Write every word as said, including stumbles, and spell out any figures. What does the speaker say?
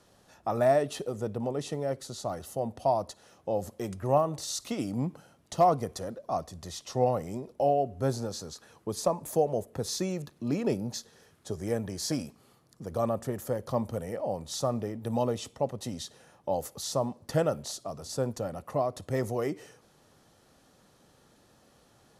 allege the demolition exercise formed part of a grand scheme targeted at destroying all businesses with some form of perceived leanings to the N D C. The Ghana Trade Fair Company on Sunday demolished properties of some tenants at the center in Accra to pave way